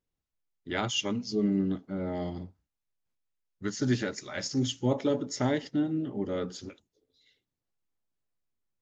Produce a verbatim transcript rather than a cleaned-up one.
Ja, schon so ein, äh, willst du dich als Leistungssportler bezeichnen oder zu,